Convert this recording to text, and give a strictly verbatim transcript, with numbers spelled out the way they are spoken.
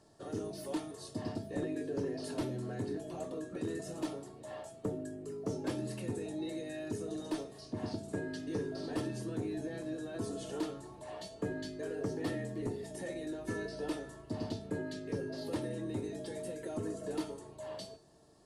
I know folks, that nigga do that talking, might just pop up in his tongue. I just kept that nigga ass alone. Yeah, I might just smoke his ass just like some strong. Got a bad bitch, taking off her thumb. Yeah, fuck that nigga, Drake take off his dumb.